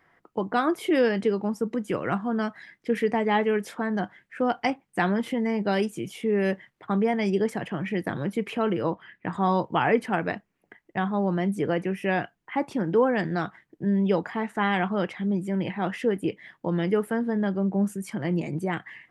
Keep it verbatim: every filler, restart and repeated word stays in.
我刚去这个公司不久，然后呢，就是大家就是撺的说，哎，咱们去那个一起去旁边的一个小城市，咱们去漂流，然后玩一圈儿呗。然后我们几个就是还挺多人呢，嗯，有开发，然后有产品经理，还有设计，我们就纷纷的跟公司请了年假，